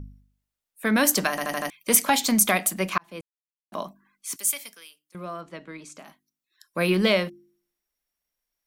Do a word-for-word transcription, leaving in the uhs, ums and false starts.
For most of us, this question starts at the cafe's level, specifically the role of the barista. Where you live,